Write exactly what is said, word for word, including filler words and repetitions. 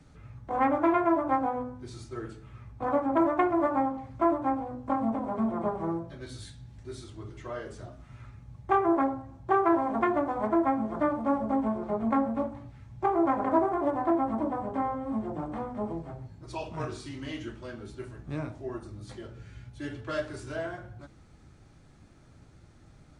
This is thirds. And this is this is with the triad sound. That's all part of C major, playing those different yeah. chords in the scale. So you have to practice that.